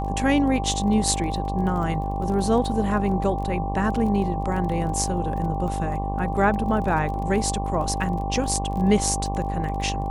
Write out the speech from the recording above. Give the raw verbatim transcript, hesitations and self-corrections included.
The train reached New Street at nine, with the result of it having gulped a badly needed brandy and soda in the buffet. I grabbed my bag, raced across, and just missed the connection.